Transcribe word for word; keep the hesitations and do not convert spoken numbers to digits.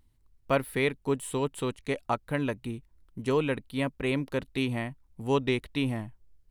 ਪਰ ਫਿਰ ਕੁਝ ਸੋਚ ਸੋਚ ਕੇ ਆਖਣ ਲੱਗੀ, ਜੋ ਲੜਕੀਆਂ ਪ੍ਰੇਮ ਕਰਤੀ ਹੈਂ, ਵੁਹ ਦੇਖਤੀ ਹੈਂ.